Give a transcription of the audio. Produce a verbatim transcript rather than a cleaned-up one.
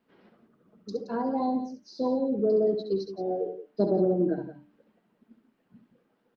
The island's sole village is called Tabarunga.